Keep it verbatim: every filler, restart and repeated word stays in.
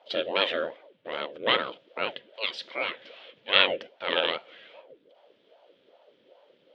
to measure uh, well, right? Yes, correct. And uh,